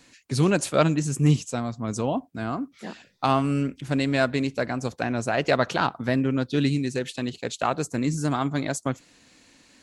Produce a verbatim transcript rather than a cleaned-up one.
gesundheitsfördernd ist es nicht, sagen wir es mal so. Ja. Ja. Ähm, von dem her bin ich da ganz auf deiner Seite. Aber klar, wenn du natürlich in die Selbstständigkeit startest, dann ist es am Anfang erstmal